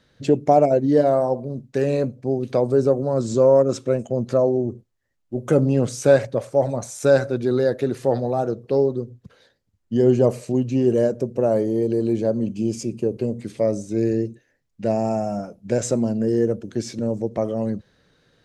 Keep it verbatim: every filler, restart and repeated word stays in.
Eu pararia algum tempo, talvez algumas horas, para encontrar o, o caminho certo, a forma certa de ler aquele formulário todo. E eu já fui direto para ele, ele já me disse que eu tenho que fazer da, dessa maneira, porque senão eu vou pagar um